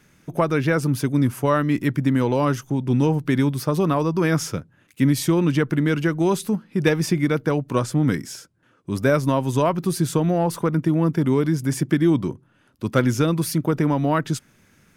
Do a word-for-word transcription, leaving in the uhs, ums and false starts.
o quadragésimo segundo informe epidemiológico do novo período sazonal da doença, que iniciou no dia primeiro de agosto e deve seguir até o próximo mês. Os dez novos óbitos se somam aos quarenta e um anteriores desse período, totalizando cinquenta e uma mortes